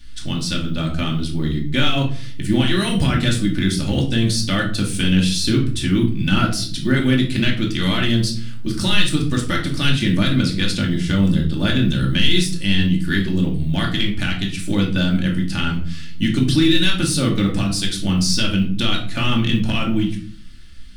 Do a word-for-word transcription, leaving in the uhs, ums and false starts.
twenty-seven dot com is where you go. If you want your own podcast, we produce the whole thing, start to finish, soup to nuts. It's a great way to connect with your audience, with clients, with prospective clients. You invite them as a guest on your show, and they're delighted and they're amazed, and you create a little marketing package for them every time you complete an episode. Go to pod six one seven dot com. In Pod, we